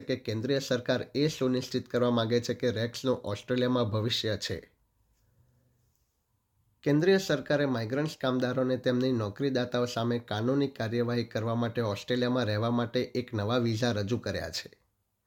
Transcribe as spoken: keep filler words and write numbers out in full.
કે કેન્દ્રીય સરકાર એ સુનિશ્ચિત કરવા માગે છે કે રેક્સનું ઓસ્ટ્રેલિયામાં ભવિષ્ય છે. કેન્દ્રીય સરકારે માઇગ્રન્ટ્સ કામદારોને તેમની નોકરીદાતાઓ સામે કાનૂની કાર્યવાહી કરવા માટે ઓસ્ટ્રેલિયામાં રહેવા માટે એક નવા વિઝા રજૂ કર્યા છે.